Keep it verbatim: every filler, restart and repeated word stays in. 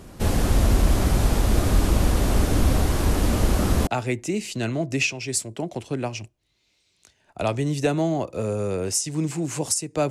Arrêter finalement d'échanger son temps contre de l'argent. Alors bien évidemment, euh, si vous ne vous forcez pas